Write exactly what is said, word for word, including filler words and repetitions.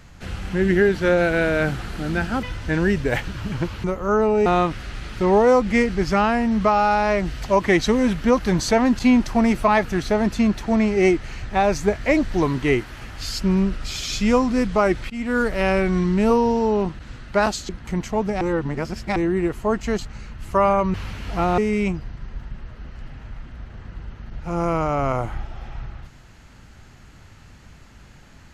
Maybe here's a, a map and read that. The early, uh, the Royal Gate designed by, okay, so it was built in seventeen twenty-five through seventeen twenty-eight as the Anclam Gate, shielded by Peter and Mill Bast, controlled the other. They read it fortress from uh, the uh,